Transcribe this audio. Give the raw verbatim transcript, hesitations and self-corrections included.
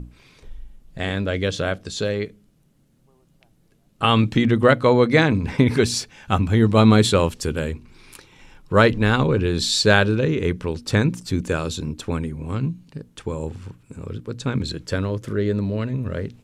And I guess I have to say, I'm Peter Greco again, because I'm here by myself today. Right now, it is Saturday, April tenth, two thousand twenty-one, at twelve, what time is it, ten oh three in the morning, right?